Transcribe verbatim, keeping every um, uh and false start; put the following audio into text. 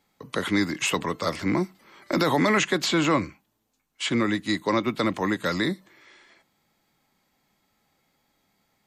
παιχνίδι στο πρωτάθλημα. Ενδεχομένως και τη σεζόν. Συνολική εικόνα του ήταν πολύ καλή.